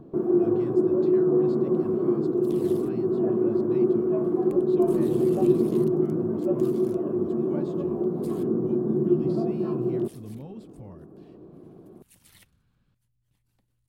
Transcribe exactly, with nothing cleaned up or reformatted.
against the terroristic and hostile alliance known as NATO. So as you just talked about in response to Harlan's question, what we're really seeing here for the most part